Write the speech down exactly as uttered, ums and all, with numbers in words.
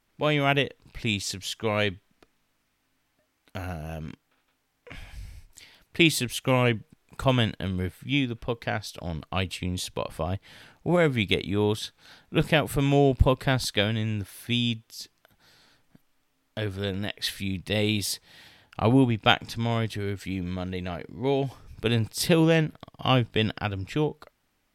While you're at it, please subscribe. Um, please subscribe, comment and review the podcast on iTunes, Spotify, or wherever you get yours. Look out for more podcasts going in the feeds over the next few days. I will be back tomorrow to review Monday Night Raw, but until then, I've been Adam Chalk.